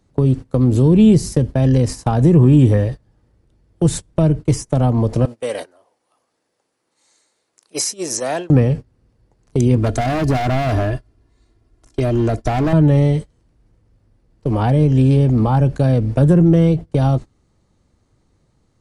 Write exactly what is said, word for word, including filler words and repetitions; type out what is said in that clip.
कोई कमज़ोरी इससे पहले सादिर हुई है उस पर किस तरह मुतनब्बे रहना होगा। इसी ज़ैल में ये बताया जा रहा है कि अल्लाह ताला ने तुम्हारे लिए मारका बदर में क्या